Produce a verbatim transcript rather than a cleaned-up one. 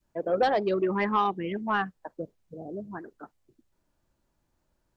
Tớ rất là nhiều điều hay ho về nước hoa, đặc biệt là nước hoa đậu phộng.